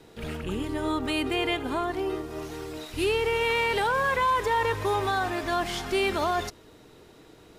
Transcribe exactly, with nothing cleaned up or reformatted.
এলো বেদের ঘরে ফিরে এলো রাজার কুমার দশটি বছর